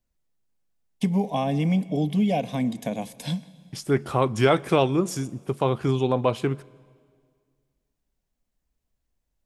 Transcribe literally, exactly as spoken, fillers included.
Ki bu alemin olduğu yer hangi tarafta? İşte ka- diğer krallığın siz ittifakınız olan başka bir